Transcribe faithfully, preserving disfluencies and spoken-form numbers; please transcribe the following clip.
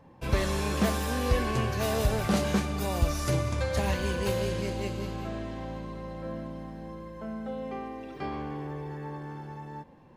เป็นแค่เพื่อนเธอก็สุขใจ